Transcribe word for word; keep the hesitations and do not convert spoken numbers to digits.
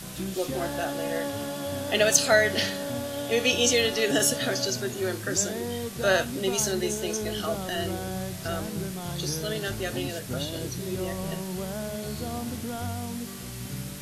bookmark that later. I know it's hard. It would be easier to do this if I was just with you in person, but maybe some of these things can help, and um, just let me know if you have any other questions. Maybe I can.